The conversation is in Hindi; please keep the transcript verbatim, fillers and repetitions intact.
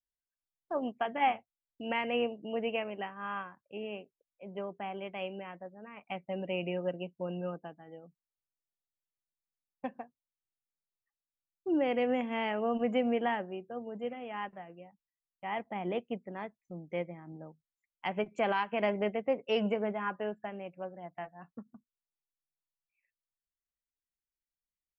तो पता है मैंने मुझे क्या मिला, हाँ ये जो पहले टाइम में आता था ना, एफएम रेडियो करके फोन में होता था जो। मेरे में है वो, मुझे मिला अभी तो मुझे ना याद आ गया। यार पहले कितना सुनते थे हम लोग, ऐसे चला के रख देते थे एक जगह जहाँ पे उसका नेटवर्क रहता था।